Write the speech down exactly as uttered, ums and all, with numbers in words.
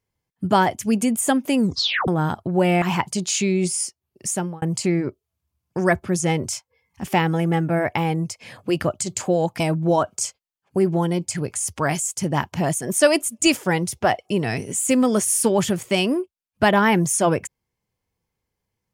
But we did something where I had to choose someone to represent a family member, and we got to talk at what we wanted to express to that person. So it's different, but, you know, similar sort of thing. But I am so excited.